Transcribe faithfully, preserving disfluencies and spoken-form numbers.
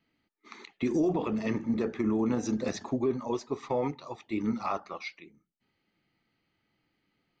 Die oberen Enden der Pylone sind als Kugeln ausgeformt, auf denen Adler stehen.